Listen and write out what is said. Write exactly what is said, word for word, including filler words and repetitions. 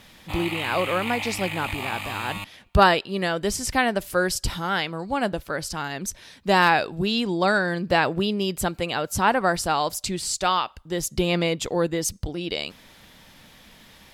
bleeding out, or it might just like not be that bad. But, you know, this is kind of the first time, or one of the first times, that we learn that we need something outside of ourselves to stop this damage or this bleeding.